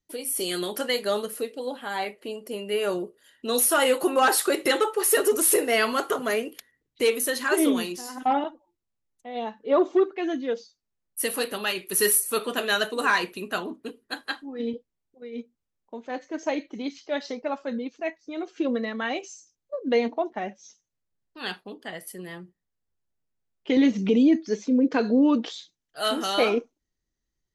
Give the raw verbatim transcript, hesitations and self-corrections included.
Fui sim, eu não tô negando, fui pelo hype, entendeu? Não só eu, como eu acho que oitenta por cento do cinema também teve suas Sim, razões. aham, é. Eu fui por causa disso. Você foi também? Você foi contaminada pelo Fui, hype, então. fui, fui. Confesso que eu saí triste, que eu achei que ela foi meio fraquinha no filme, né? Mas tudo bem, acontece. É, acontece, né? Aqueles gritos, assim, muito agudos. Não Aham. sei.